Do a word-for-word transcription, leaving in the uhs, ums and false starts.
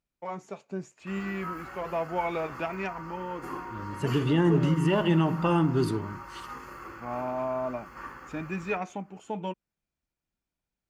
pour un certain style, histoire d'avoir la dernière mode. Ça devient un désir et non pas un besoin. Voilà. C'est un désir à cent pour cent dans